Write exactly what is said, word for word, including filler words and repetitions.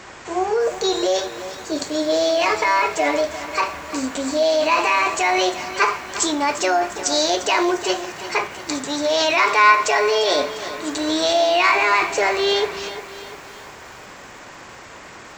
Kili, kili, ada jolly, hat, kili, ada jolly, hat, Cina cuci jamusi, hat, kili, ada jolly, kili, ada jolly.